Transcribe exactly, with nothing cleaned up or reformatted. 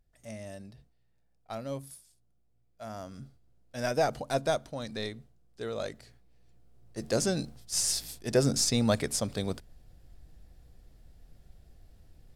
and I don't know if, um, and at that point, at that point, they they were like, it doesn't it doesn't seem like it's something with